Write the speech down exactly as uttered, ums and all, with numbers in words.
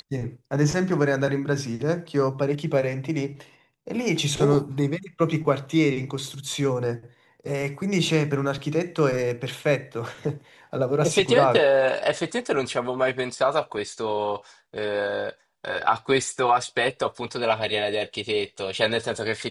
Sì. Ad esempio vorrei andare in Brasile, che ho parecchi parenti lì, e lì ci sono Uh, dei veri e propri quartieri in costruzione, e quindi c'è per un architetto è perfetto, al lavoro assicurato. Effettivamente, effettivamente non ci avevo mai pensato a questo, eh, eh, a questo aspetto appunto della carriera di architetto, cioè nel senso che